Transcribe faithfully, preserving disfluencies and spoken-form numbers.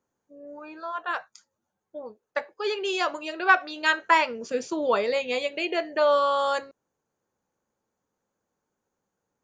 อุ๊ย เลิศอะ โอ้โฮ แต่ก็ยังดีอะ มึงยังได้แบบมีงานแต่งสวย ๆ อะไรอย่างเงี้ย ยังได้เดิน ๆ